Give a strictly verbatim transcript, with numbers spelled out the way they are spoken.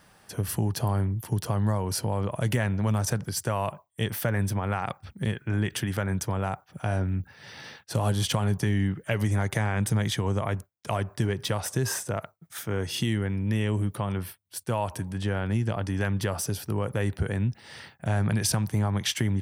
to a full-time full-time role. So I, again, when I said at the start, it fell into my lap. It literally fell into my lap. Um, so I was just trying to do everything I can to make sure that I I do it justice, that for Hugh and Neil, who kind of started the journey, that I do them justice for the work they put in. Um, and it's something I'm extremely